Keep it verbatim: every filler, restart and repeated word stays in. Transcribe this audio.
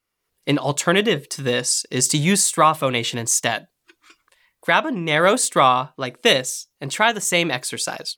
An alternative to this is to use straw phonation instead. Grab a narrow straw like this and try the same exercise.